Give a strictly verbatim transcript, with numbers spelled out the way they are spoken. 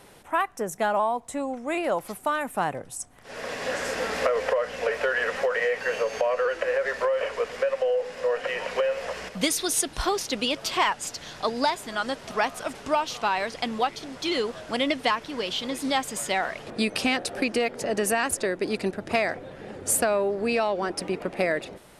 Practice got all too real for firefighters. I have approximately thirty to forty acres of moderate to heavy brush with minimal northeast winds. This was supposed to be a test, a lesson on the threats of brush fires and what to do when an evacuation is necessary. You can't predict a disaster, but you can prepare. So we all want to be prepared.